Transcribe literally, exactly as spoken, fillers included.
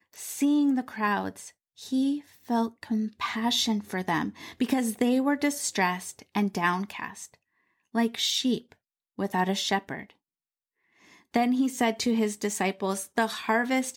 Seeing the crowds, he felt compassion for them because they were distressed and downcast, like sheep without a shepherd. Then he said to his disciples, "The harvest